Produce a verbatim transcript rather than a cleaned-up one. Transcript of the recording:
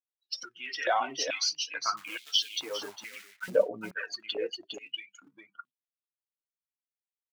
studierte er anschließend evangelische Theologie an der Universität Tübingen.